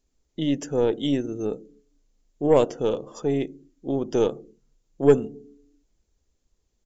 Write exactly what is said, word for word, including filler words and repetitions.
eat is what 黑 would 问